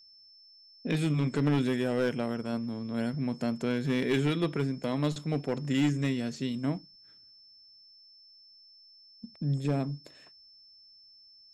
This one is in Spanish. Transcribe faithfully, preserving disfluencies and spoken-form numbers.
Esos nunca me los llegué a ver, la verdad, no, no era como tanto de ese. Eso lo presentaba más como por Disney y así, ¿no? Ya.